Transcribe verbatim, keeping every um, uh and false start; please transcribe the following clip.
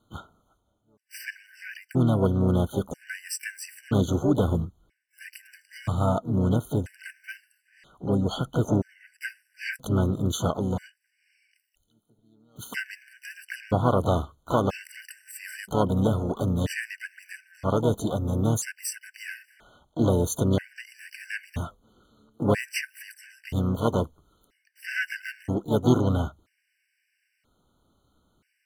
والمنافقون جهودهم، الله منفذ ويحقق حتما إن شاء الله. وعرض قال خطاب له أن وردت أن الناس لا يستمعون وهم غضب يضرنا